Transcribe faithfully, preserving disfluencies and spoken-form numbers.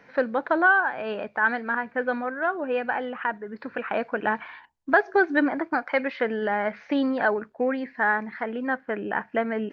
في البطلة آه، اتعامل معاها كذا مرة، وهي بقى اللي حببته في الحياة كلها. بس بس بما انك ما بتحبش ال- الصيني او الكوري، فنخلينا في الافلام